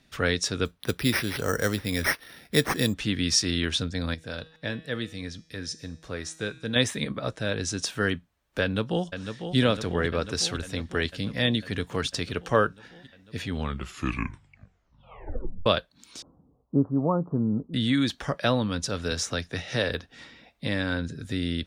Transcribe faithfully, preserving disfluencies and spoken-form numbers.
right? So the, the pieces are, everything is, it's in P V C or something like that. And everything is, is in place. The the nice thing about that is it's very bendable. bendable you don't have to worry about this sort of thing breaking. And you could, of course, take it apart if you wanted to fit it. But if you wanted to use elements of this, like the head and the